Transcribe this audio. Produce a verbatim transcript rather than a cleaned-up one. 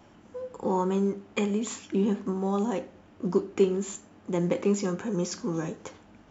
oh I mean at least you have more like good things than bad things in your primary school right